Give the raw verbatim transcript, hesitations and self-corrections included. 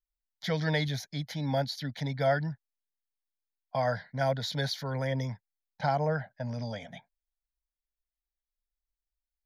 children ages eighteen months through kindergarten are now dismissed for landing toddler and little landing.